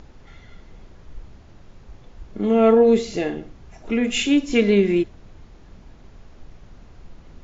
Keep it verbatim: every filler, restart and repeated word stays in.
Маруся, включи телевизор.